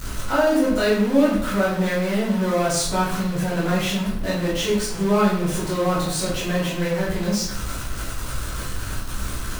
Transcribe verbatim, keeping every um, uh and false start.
Oh, that they would, cried Marianne, her eyes sparkling with animation, and her cheeks glowing with the delight of such imaginary happiness.